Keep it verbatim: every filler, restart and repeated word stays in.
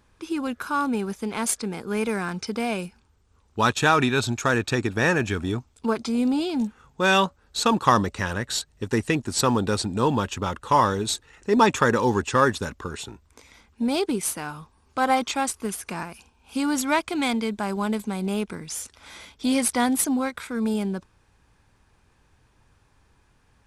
He would call me with an estimate later on today. Watch out he doesn't try to take advantage of you. What do you mean? Well, some car mechanics, if they think that someone doesn't know much about cars, they might try to overcharge that person. Maybe so, but I trust this guy. He was recommended by one of my neighbors. He has done some work for me in the